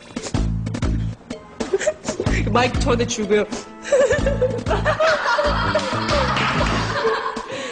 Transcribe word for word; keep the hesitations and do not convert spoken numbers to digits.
마이크 저한테 주고요.